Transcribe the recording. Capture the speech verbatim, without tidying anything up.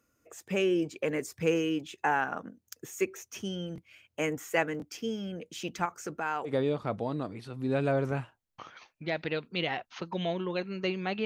page, and it's page um, sixteen and seventeen. She talks about. Que ha habido Japón, no, esos videos, la verdad. Ya, pero mira, fue como un lugar donde hay máquinas.